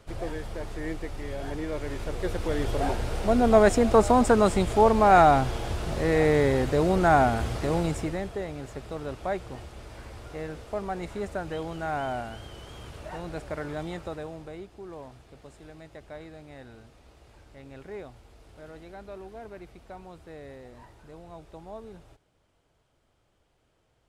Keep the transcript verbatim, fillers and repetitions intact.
De este accidente que han venido a revisar, ¿qué se puede informar? Bueno, el nueve once nos informa eh, de, una, de un incidente en el sector del Paico, el cual manifiestan de, una, de un descarrilamiento de un vehículo que posiblemente ha caído en el, en el río. Pero llegando al lugar verificamos de, de un automóvil